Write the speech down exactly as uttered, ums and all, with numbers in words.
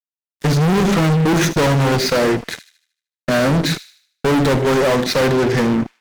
His new friend pushed down her sight and pulled the boy outside with him.